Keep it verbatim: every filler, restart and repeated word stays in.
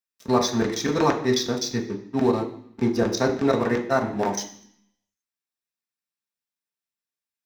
La selecció de la peça s'efectua mitjançant una vareta amb most.